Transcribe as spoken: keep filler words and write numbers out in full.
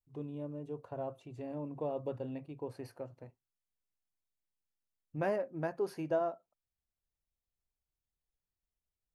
दुनिया में जो खराब चीजें हैं उनको आप बदलने की कोशिश करते। मैं मैं तो सीधा